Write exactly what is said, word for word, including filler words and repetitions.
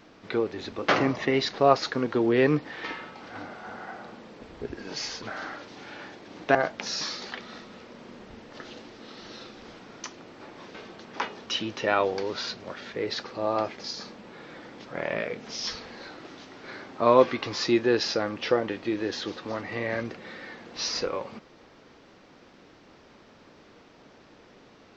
go. There's about ten face cloths going to go in. There's bats, tea towels, more face cloths, rags. I hope you can see this. I'm trying to do this with one hand, so